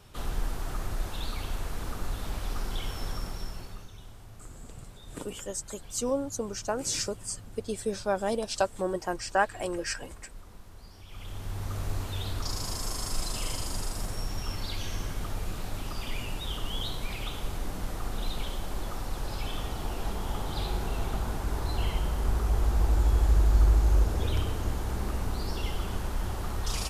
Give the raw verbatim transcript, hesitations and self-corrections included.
Durch Restriktionen zum Bestandsschutz wird die Fischerei der Stadt momentan stark eingeschränkt.